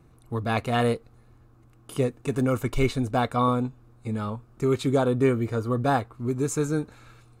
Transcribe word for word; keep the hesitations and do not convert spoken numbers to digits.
we're back at it. Get get the notifications back on. You know, do what you got to do because we're back. This isn't